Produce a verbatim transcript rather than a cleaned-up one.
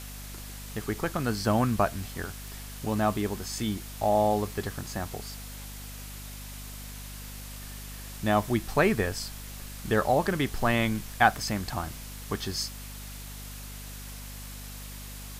If we click on the zone button here, we'll now be able to see all of the different samples. Now if we play this, they're all going to be playing at the same time, which is